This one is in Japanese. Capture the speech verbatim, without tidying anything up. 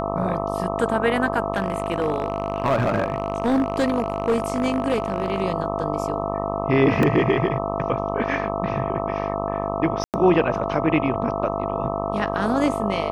もうずっと食べれなかったんですけど、はいはいは本当にもうここいちねんぐらい食べれるようになったんですよ。い。へえ、やっぱでもすごいじゃないですか、食べれるようになったっていうのは。いや、あのですね、